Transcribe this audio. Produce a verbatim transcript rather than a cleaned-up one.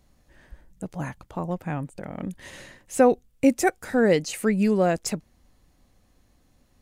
The Black Paula Poundstone. So it took courage for Eula to